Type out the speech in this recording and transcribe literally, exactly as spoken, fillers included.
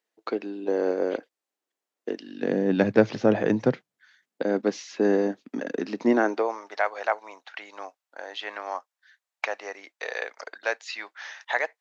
ال ال الأهداف لصالح إنتر. آه، بس آه، الاتنين عندهم بيلعبوا هيلعبوا مين؟ تورينو، آه، جينوا، كالياري، آه، لاتسيو، حاجات